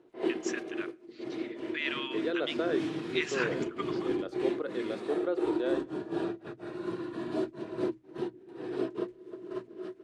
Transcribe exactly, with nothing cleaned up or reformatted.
etcétera. Pero que ya también, las hay, exacto. En las, compra, en las compras pues ya hay.